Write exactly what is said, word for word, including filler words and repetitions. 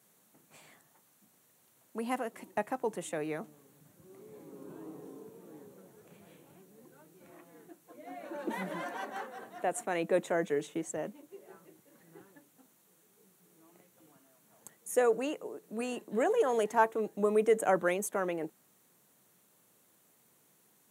We have a, a couple to show you. That's funny. Go Chargers, she said. So we we really only talked when we did our brainstorming and